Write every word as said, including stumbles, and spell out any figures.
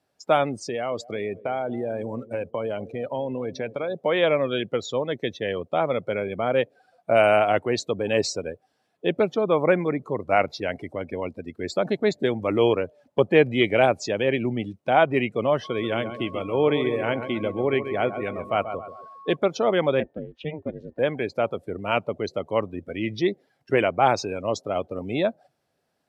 stanze, Austria, Italia e, un, e poi anche ONU, eccetera, e poi erano delle persone che ci aiutavano per arrivare uh, a questo benessere. E perciò dovremmo ricordarci anche qualche volta di questo. Anche questo è un valore, poter dire grazie, avere l'umiltà di riconoscere anche i valori e anche i lavori che altri hanno fatto. E perciò abbiamo detto che il cinque di settembre è stato firmato questo accordo di Parigi, cioè la base della nostra autonomia,